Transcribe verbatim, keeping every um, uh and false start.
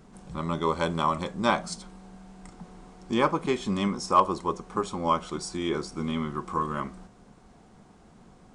And I'm going to go ahead now and hit next. The application name itself is what the person will actually see as the name of your program.